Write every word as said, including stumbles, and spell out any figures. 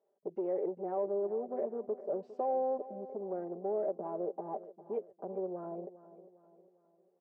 The Bear is now available wherever books are sold. You can learn more about it at get underline